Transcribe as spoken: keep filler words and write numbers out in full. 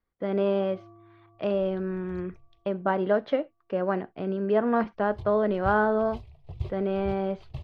Tenés em, en Bariloche, que bueno, en invierno está todo nevado. Tenés